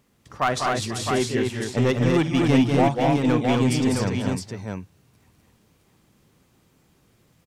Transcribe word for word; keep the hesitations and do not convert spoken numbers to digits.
Christ as your Savior, and that you would begin walking in obedience to Him.